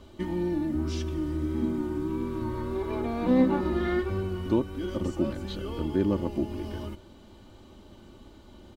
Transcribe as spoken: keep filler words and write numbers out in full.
Tot recomença, també la república.